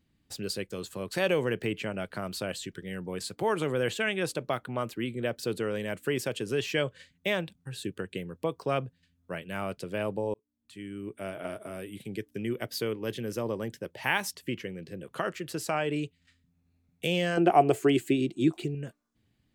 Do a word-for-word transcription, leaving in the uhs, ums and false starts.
Just like those folks, head over to patreon.com slash supergamerboys. Supporters over there starting just a buck a month where you can get episodes early and ad free, such as this show and our Super Gamer Book Club. Right now it's available to uh, uh, uh you can get the new episode Legend of Zelda: Link to the Past featuring the Nintendo Cartridge Society, and on the free feed you can